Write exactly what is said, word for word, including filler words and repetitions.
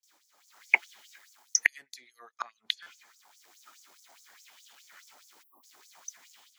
And to your aunt.